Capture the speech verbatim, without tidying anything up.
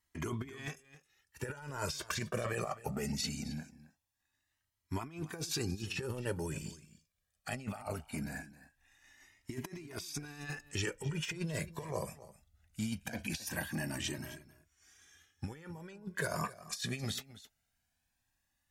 době, která nás připravila o benzín. Maminka se ničeho nebojí, ani války ne. Je tedy jasné, že obyčejné kolo jí taky strach nenažene. Moje maminka svým